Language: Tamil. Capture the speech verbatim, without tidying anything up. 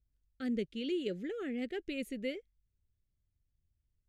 அந்த கிளி எவ்ளோ அழகா பேசுது.